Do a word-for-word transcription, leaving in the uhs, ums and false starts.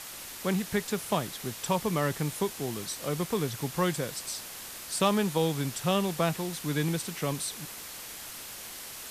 when he picked a fight with top American footballers over political protests. Some involved internal battles within Mister Trump's